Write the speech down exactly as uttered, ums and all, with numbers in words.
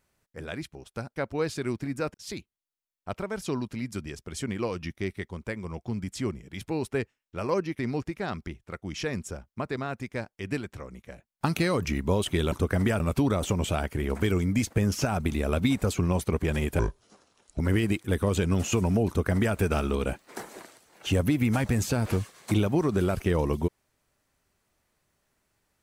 E la risposta può essere utilizzata sì. Attraverso l'utilizzo di espressioni logiche che contengono condizioni e risposte, la logica in molti campi, tra cui scienza, matematica ed elettronica. Anche oggi i boschi e l'autocambiare natura sono sacri, ovvero indispensabili alla vita sul nostro pianeta. Come vedi, le cose non sono molto cambiate da allora. Ci avevi mai pensato? Il lavoro dell'archeologo